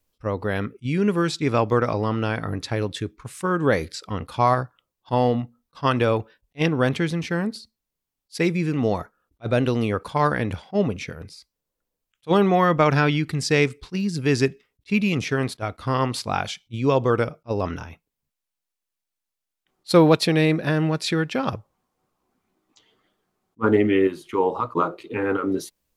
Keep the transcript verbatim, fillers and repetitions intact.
program, University of Alberta alumni are entitled to preferred rates on car, home, condo, and renter's insurance. Save even more by bundling your car and home insurance. To learn more about how you can save, please visit tdinsurance.com slash UAlberta alumni. So what's your name and what's your job? My name is Joel Huckluck, and I'm the